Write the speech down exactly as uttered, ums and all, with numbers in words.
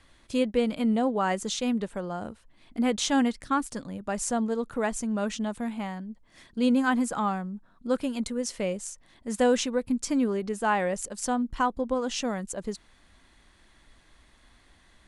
He had been in no wise ashamed of her love, and had shown it constantly by some little caressing motion of her hand, leaning on his arm, looking into his face, as though she were continually desirous of some palpable assurance of his